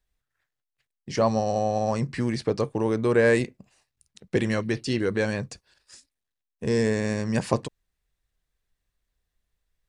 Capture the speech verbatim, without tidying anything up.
diciamo, in più rispetto a quello che dovrei, per i miei obiettivi ovviamente. E mi ha fatto